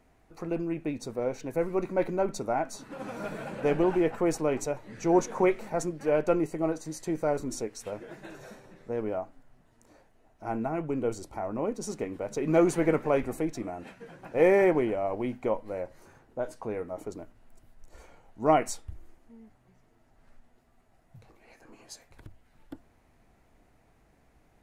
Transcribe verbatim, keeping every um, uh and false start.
preliminary beta version. If everybody can make a note of that, there will be a quiz later. George Quick hasn't uh, done anything on it since two thousand six, though. There we are. And now Windows is paranoid. This is getting better. It knows we're going to play Graffiti Man. There we are. We got there. That's clear enough, isn't it? Right.